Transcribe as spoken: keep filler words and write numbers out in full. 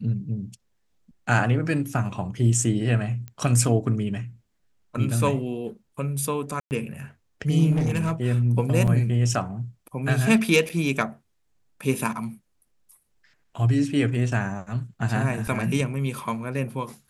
อืมอืมอ่าอันนี้มันเป็นฝั่งของ พี ซี ใช่ไหมคอนโซลคุณมีไหมคอนโซมีบ้างไหมลคอนโซลตอนเด็กเนี่ยมีพีหนึ่งมีนะครับเกมบอผมเล่นยพีสองผมมีแค่ อ่าฮะ พี เอส พี กับ พี สาม อ๋อ พี เอส พี กับ พี เอส สามอ่าใช่ฮะอ่าฮะ สมัยที่ยังไม่มีคอมก็เล่นพวก